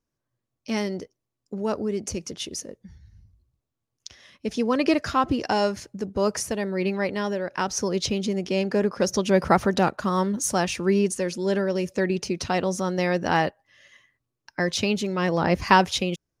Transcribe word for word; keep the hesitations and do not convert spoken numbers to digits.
And what would it take to choose it? If you want to get a copy of the books that I'm reading right now that are absolutely changing the game, go to crystaljoycrawford.com slash reads. There's literally thirty-two titles on there that are changing my life, have changed